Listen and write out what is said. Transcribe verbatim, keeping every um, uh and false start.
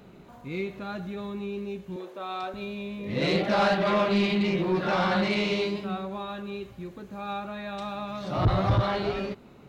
Etadionini bhutani Etadionini bhutani Savani tyupataraya Savani